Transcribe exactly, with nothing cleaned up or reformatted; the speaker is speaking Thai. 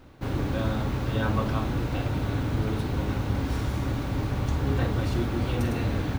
พยายามบังคับแต่รู้สึกว่าไม่แต่งไปชีวิตอยู่เฮี้ยนแน่ๆ